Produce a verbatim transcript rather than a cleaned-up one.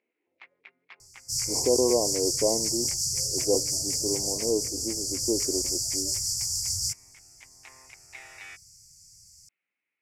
kuko arobanuye kandi azashyigikira umuntu wese ugize igitekerezo cyiza.